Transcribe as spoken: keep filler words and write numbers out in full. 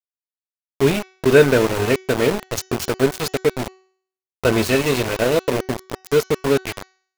Avui podem veure directament les conseqüències d'aquest mot, la misèria generada per la construcció especulativa.